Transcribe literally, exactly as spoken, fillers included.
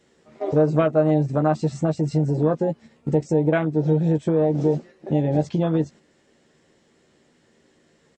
Teraz warta, nie wiem, dwanaście szesnaście tysięcy złotych i tak sobie gram, to trochę się czuję jakby, nie wiem, jaskiniowiec